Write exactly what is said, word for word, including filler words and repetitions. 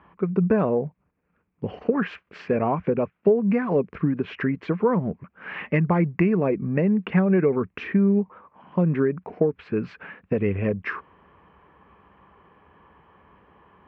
of the bell, the horse set off at a full gallop through the streets of Rome, and by daylight men counted over two hundred corpses that it had